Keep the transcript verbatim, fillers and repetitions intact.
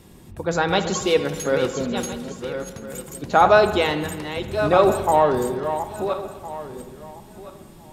Because I might just save him for Futaba again. No horror.